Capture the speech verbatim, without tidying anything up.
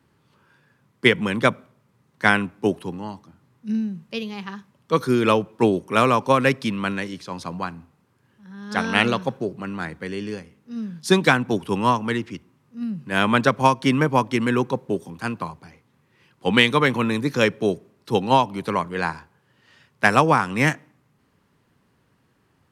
เปรียบเหมือนกับการปลูกถั่วงอกอืมเป็นยังไงคะก็คือเราปลูกแล้วเราก็ได้กินมันในอีก สองสาม วันจากนั้นเราก็ปลูกมันใหม่ไปเรื่อยๆซึ่งการปลูกถั่วงอกไม่ได้ผิดนะมันจะพอกินไม่พอกินไม่รู้ก็ปลูกของท่านต่อไปผมเองก็เป็นคนหนึ่งที่เคยปลูกถั่วงอกอยู่ตลอดเวลาแต่ระหว่างเนี้ย